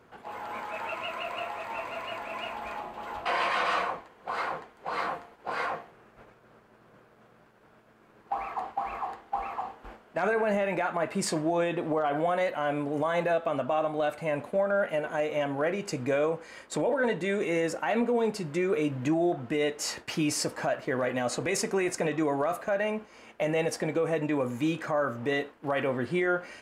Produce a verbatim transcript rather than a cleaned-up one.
Now that I went ahead and got my piece of wood where I want it, I'm lined up on the bottom left-hand corner and I am ready to go. So what we're going to do is I'm going to do a dual bit piece of cut here right now. So basically it's going to do a rough cutting and then it's going to go ahead and do a V-carve bit right over here.